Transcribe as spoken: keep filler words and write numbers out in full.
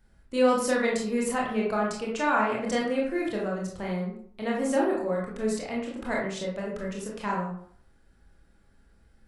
The old servant to whose hut he had gone to get dry evidently approved of Owen's plan, and of his own accord proposed to enter the partnership by the purchase of cattle.